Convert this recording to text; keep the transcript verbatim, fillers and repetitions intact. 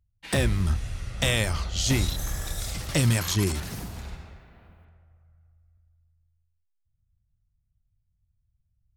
M R G. M R G.